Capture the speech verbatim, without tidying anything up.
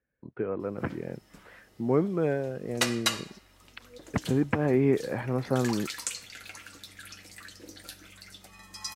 المنطقة اللي أنا فيها يعني. المهم يعني ابتديت بقى إيه، إحنا مثلًا